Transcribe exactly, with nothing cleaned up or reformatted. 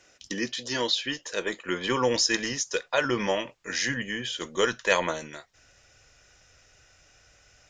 Il étudie ensuite avec le violoncelliste allemand Julius Goltermann.